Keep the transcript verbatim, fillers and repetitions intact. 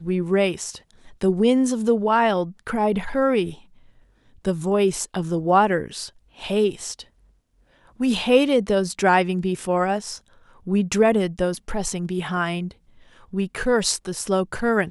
We raced. The winds of the wild cried, hurry. The voice of the waters, haste. We hated those driving before us. We dreaded those pressing behind. We cursed the slow current